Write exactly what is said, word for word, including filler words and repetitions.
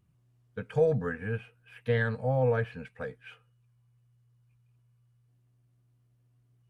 The toll bridges scan all license plates.